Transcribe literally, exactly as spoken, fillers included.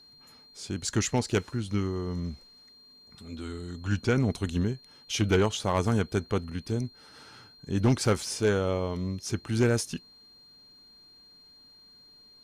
C'est parce que je pense qu'il y a plus de de gluten entre guillemets. Je sais d'ailleurs sur sarrasin il y a peut-être pas de gluten et donc ça c'est euh, c'est plus élastique.